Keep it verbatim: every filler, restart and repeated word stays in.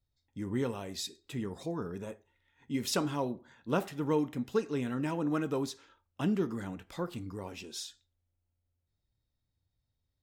You realize, to your horror, that you've somehow left the road completely and are now in one of those underground parking garages.